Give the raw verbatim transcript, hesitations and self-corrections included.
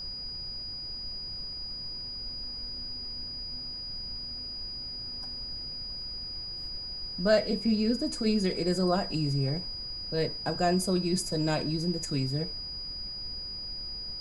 But if you use the tweezer, it is a lot easier. But I've gotten so used to not using the tweezer.